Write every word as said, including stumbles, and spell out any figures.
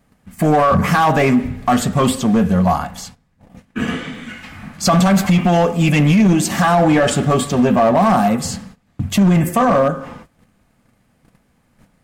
for how they are supposed to live their lives. Sometimes people even use how we are supposed to live our lives to infer